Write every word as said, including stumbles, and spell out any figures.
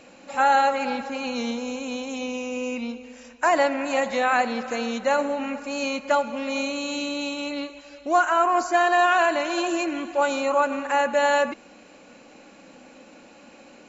الفيل ألم يجعل كيدهم في تضليل وأرسل عليهم طيرا أبابيل